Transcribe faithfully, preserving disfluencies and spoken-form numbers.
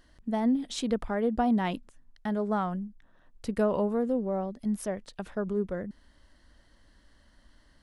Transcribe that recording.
Then she departed by night, and alone, to go over the world in search of her bluebird.